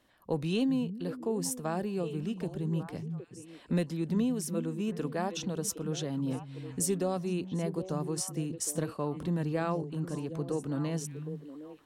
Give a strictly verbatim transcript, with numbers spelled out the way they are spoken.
Objemi lahko ustvarijo velike premike. Med ljudmi vzvalovi drugačno razpoloženje, zidovi negotovosti, strahov, primerjav in kar je podobno nezdolžnosti.